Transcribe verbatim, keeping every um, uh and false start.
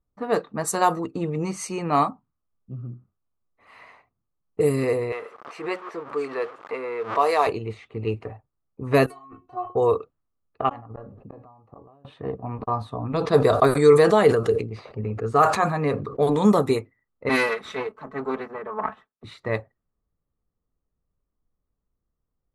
Evet, mesela bu İbn Sina Hı hı. e, Tibet tıbbıyla e, bayağı ilişkiliydi. Vedanta, o aynen Ved- Vedantalar şey ondan sonra tabii Ayurveda'yla da ilişkiliydi. Zaten hani onun da bir e, şey kategorileri var. İşte